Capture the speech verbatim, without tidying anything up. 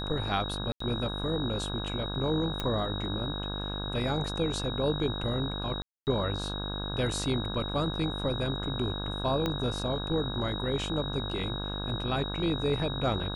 perhaps, but with a firmness which left no room for argument. The youngsters had all been turned outdoors. There seemed but one thing for them to do, to follow the southward migration of the game, and lightly they had done it.